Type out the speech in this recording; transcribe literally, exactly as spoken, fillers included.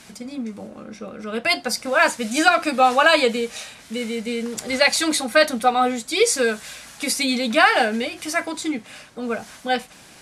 dit, mais bon, je, je répète, parce que voilà, ça fait dix ans que, ben voilà, il y a des, des, des, des, des actions qui sont faites, notamment en justice, euh, que c'est illégal, mais que ça continue. Donc voilà, bref.